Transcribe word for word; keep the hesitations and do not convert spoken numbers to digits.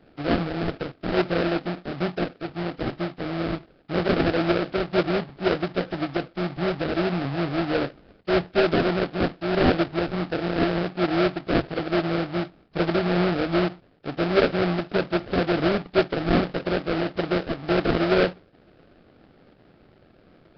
अगर हमने प्रस्तावित है, लेकिन अभी तक इसमें कैसी कमियां नजर आ रही है तो रीट की अभी तक विज्ञप्ति भी जारी नहीं हुई है। तो इसके बारे में अपना पूरा विश्लेषण करने वाले हैं कि रीट क्या फरवरी में होगी, फरवरी में ही होगी। तो चलिए अपने मुख्य शिक्षा जो रीट के प्रमाण पत्र को लेकर जो अपडेट हो रही है